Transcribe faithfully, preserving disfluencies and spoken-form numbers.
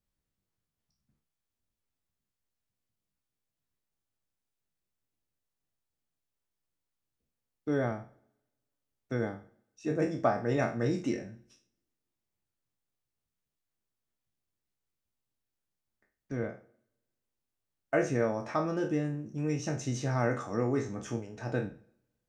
对啊，对啊，现在一百没两没点。对，而且哦，他们那边因为像齐齐哈尔烤肉为什么出名？它的